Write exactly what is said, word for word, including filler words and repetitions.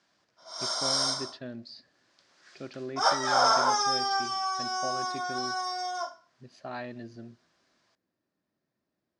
Define the terms totalitarian democracy and political messianism.